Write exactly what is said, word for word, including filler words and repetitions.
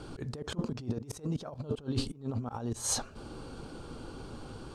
der Clubmitglieder. Die sende ich auch natürlich Ihnen nochmal alles